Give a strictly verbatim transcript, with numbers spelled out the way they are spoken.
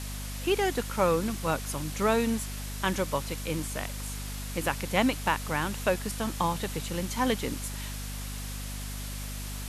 Guido de Crone works on drones and robotic insects. His academic background focused on artificial intelligence,